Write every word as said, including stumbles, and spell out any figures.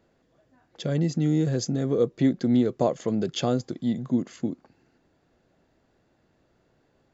Chinese New Year has never appealed to me apart from the chance to eat good food